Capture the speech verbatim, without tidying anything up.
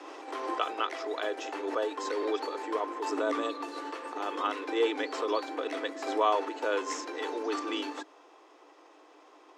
that natural edge in your bait, so always put a few handfuls of them in. Um, and the A-mix I like to put in the mix as well, because it always leaves